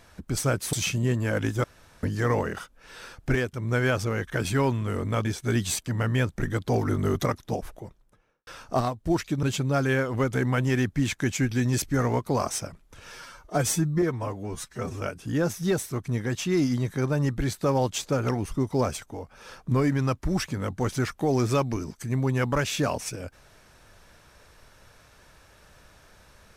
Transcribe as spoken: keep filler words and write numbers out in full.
писать сочинения о литературных героях, при этом навязывая казенную на исторический момент приготовленную трактовку. А Пушкина начинали в этой манере пичкать чуть ли не с первого класса. О себе могу сказать. Я с детства книгачей и никогда не переставал читать русскую классику. Но именно Пушкина после школы забыл, к нему не обращался.